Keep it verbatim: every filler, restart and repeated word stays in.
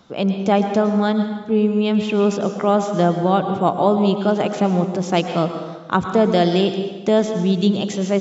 Entitlement premiums rose across the board for all vehicles except motorcycles after the latest bidding exercise